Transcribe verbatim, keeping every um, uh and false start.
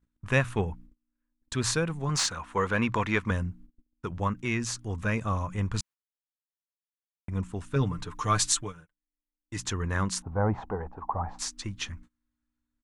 Therefore, to assert of oneself or of any body of men that one is or they are in possession and fulfillment of Christ's word is to renounce the very spirit of Christ's teaching.